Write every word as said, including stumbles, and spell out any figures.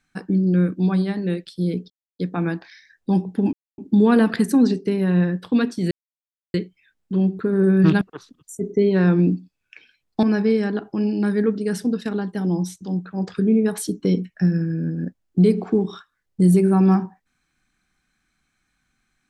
une moyenne qui est, qui est pas mal. Donc pour moi, l'impression, j'étais euh, traumatisée. Donc euh, j'ai l'impression que c'était, euh, on avait, on avait l'obligation de faire l'alternance. Donc entre l'université, euh, les cours, les examens